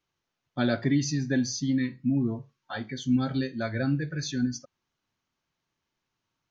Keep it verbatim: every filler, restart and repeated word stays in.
A la crisis del cine mudo hay que sumarle la Gran Depresión estadounidense.